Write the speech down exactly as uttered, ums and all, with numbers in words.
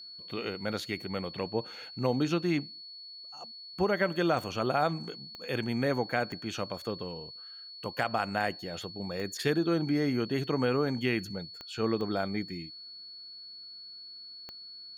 με ένα συγκεκριμένο τρόπο. Νομίζω ότι μπορώ να κάνω και λάθος, αλλά αν ερμηνεύω κάτι πίσω από αυτό το, το καμπανάκι, ας το πούμε έτσι, ξέρει το N B A ότι έχει τρομερό engagement σε όλο τον πλανήτη